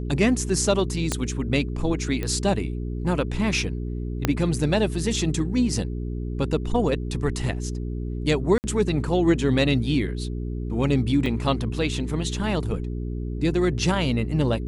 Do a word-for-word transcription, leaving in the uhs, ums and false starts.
Against the subtleties which would make poetry a study, not a passion, it becomes the metaphysician to reason, but the poet to protest. Yet Wordsworth and Coleridge are men in years, the one imbued in contemplation from his childhood, the other a giant in intellect